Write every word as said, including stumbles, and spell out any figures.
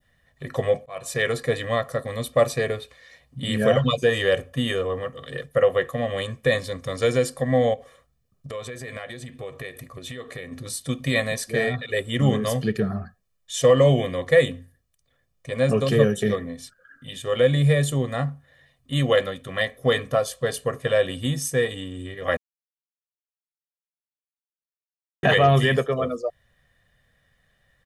eh, como parceros, que decimos acá, con unos parceros, y fue lo Ya. más de divertido, eh, pero fue como muy intenso. Entonces es como dos escenarios hipotéticos, ¿sí o qué? Entonces tú tienes que Ya. elegir A ver, uno, explícame. solo uno, ¿ok? Tienes Ok, dos ok. opciones y solo eliges una, y bueno, y tú me cuentas pues por qué la elegiste y bueno, ok, Vamos viendo cómo listo. nos va.